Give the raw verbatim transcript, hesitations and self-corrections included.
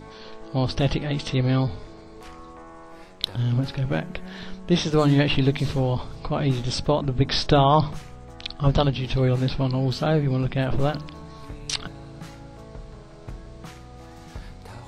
or static H T M L. Um, let's go back. This is the one you're actually looking for. Quite easy to spot, the big star. I've done a tutorial on this one also, if you want to look out for that.